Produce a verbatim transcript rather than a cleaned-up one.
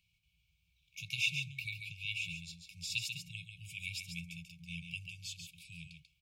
Traditional calculations consistently overestimated the abundance of code